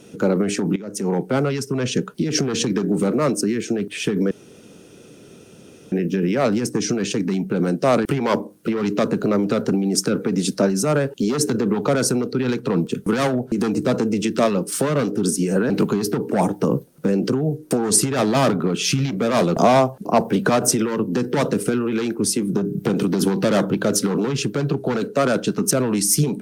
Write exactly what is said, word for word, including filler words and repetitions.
care avem și obligație europeană, este un eșec. E și un eșec de guvernanță, e și un eșec managerial, este și un eșec de implementare. Prima prioritate când am intrat în minister pe digitalizare este deblocarea semnăturii electronice. Vreau identitate digitală fără întârziere, pentru că este o poartă pentru folosirea largă și liberală a aplicațiilor de toate felurile, inclusiv de, pentru dezvoltarea aplicațiilor noi și pentru conectarea cetățeanului simplu